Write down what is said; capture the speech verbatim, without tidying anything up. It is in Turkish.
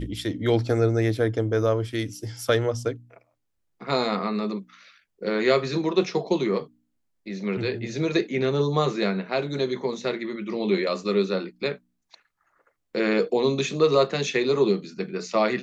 işte yol kenarında geçerken bedava şey saymazsak. Ha, anladım. Ee, ya bizim burada çok oluyor Hı İzmir'de. hı. İzmir'de inanılmaz yani. Her güne bir konser gibi bir durum oluyor yazları özellikle. Ee, onun dışında zaten şeyler oluyor bizde bir de sahil